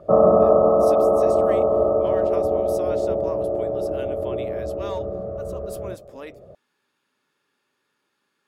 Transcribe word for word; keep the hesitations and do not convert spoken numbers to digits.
The Simpsons history, Marge Hospital massage subplot was pointless and unfunny as well. Let's hope this one is played.